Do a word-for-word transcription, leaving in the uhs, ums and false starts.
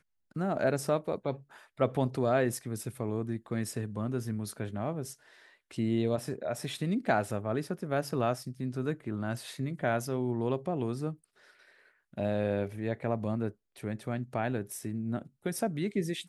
Não, era só para pontuar isso que você falou de conhecer bandas e músicas novas, que eu assi- assistindo em casa, vale se eu tivesse lá sentindo tudo aquilo, né? Assistindo em casa o Lollapalooza, é, vi aquela banda Twenty One Pilots e não, eu sabia que existia